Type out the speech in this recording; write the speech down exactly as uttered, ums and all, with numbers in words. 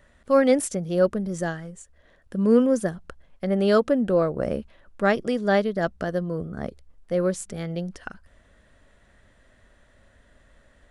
For an instant he opened his eyes. The moon was up, and in the open doorway, brightly lighted up by the moonlight, they were standing Tuck.